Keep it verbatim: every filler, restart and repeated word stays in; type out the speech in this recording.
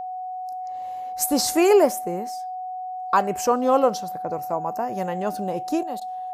Στις φίλες της ανυψώνει όλων σας τα κατορθώματα για να νιώθουν εκείνες